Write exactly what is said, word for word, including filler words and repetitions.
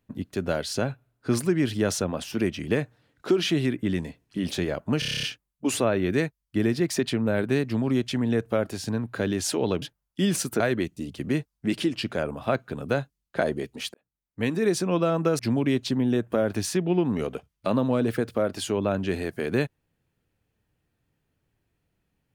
iktidarsa hızlı bir yasama süreciyle Kırşehir ilini ilçe yapmış, bu sayede gelecek seçimlerde Cumhuriyetçi Millet Partisi'nin kalesi olabilir, il statüsü kaybettiği gibi vekil çıkarma hakkını da kaybetmişti. Menderes'in odağında Cumhuriyetçi Millet Partisi bulunmuyordu. Ana muhalefet partisi olan C H P'de